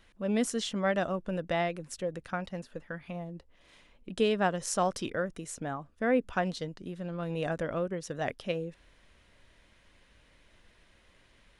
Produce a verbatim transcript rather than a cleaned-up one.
When Missus Shimerda opened the bag and stirred the contents with her hand, it gave out a salty, earthy smell, very pungent even among the other odors of that cave.